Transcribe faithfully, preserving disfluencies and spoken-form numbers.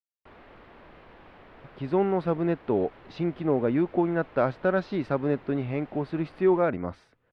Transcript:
既存のサブネットを新機能が有効になった新しいサブネットに変更する必要があります。